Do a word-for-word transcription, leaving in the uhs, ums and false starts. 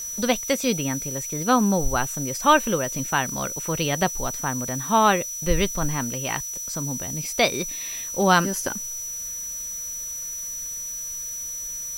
Då väcktes ju idén till att skriva om Moa som just har förlorat sin farmor och få reda på att farmodern har burit på en hemlighet som hon börjar nysta i. Och, just det.